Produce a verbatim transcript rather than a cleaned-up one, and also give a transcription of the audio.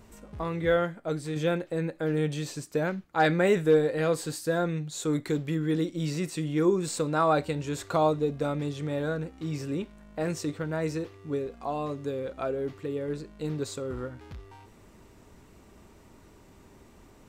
hunger, oxygen, and energy system. I made the health system so it could be really easy to use, so now I can just call the damage method easily and synchronize it with all the other players in the server.